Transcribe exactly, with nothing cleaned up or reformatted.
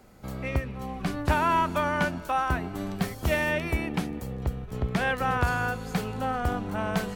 In the tavern by the gate, where Absalom has